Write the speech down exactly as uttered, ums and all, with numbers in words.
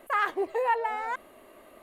สามเดือนแล้ว